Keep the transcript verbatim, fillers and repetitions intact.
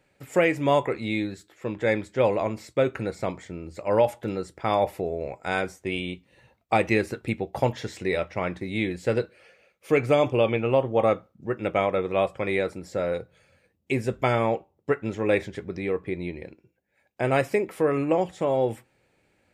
The phrase Margaret used from James Joel, unspoken assumptions, are often as powerful as the ideas that people consciously are trying to use. So that, for example, I mean, a lot of what I've written about over the last twenty years and so is about Britain's relationship with the European Union. And I think for a lot of